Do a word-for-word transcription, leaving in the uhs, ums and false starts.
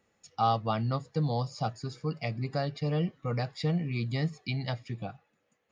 are one of the most successful agricultural production regions in Africa.